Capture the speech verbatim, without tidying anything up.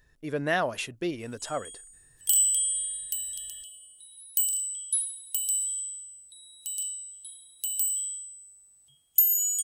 Even now I should be in the turret.